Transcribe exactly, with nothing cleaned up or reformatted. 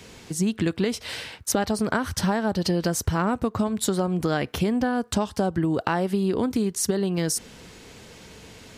Sie glücklich. zweitausendacht heiratete das Paar, bekommt zusammen drei Kinder, Tochter Blue Ivy und die Zwillinge